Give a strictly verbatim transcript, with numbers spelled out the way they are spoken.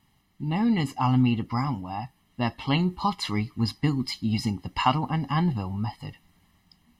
Known as Alameda Brownware, their plain pottery was built using the paddle and anvil method.